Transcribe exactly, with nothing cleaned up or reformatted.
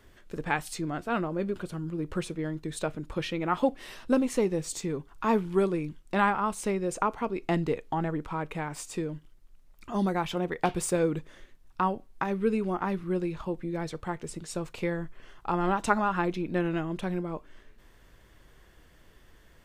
for the past two months. I don't know, maybe because I'm really persevering through stuff and pushing. And I hope, let me say this too. I really, and I, I'll say this, I'll probably end it on every podcast too. Oh my gosh, on every episode. I'll, I really want, I really hope you guys are practicing self-care. Um, I'm not talking about hygiene. No, no, no. I'm talking about